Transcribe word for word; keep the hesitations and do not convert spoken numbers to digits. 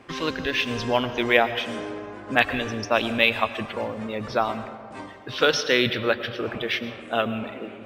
Nucleophilic addition is one of the reaction mechanisms that you may have to draw in the exam. The first stage of electrophilic addition um,